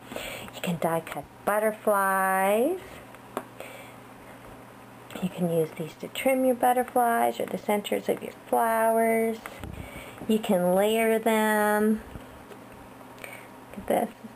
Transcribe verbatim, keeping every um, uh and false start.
You can die cut butterflies. You can use these to trim your butterflies or the centers of your flowers. You can layer them. Look at this.